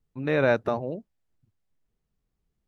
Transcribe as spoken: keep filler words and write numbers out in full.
सामने रहता हूँ,